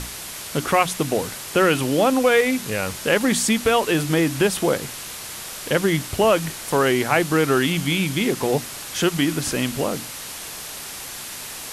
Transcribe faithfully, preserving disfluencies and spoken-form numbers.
across the board. There is one way. Yeah. Every seatbelt is made this way. Every plug for a hybrid or E V vehicle should be the same plug.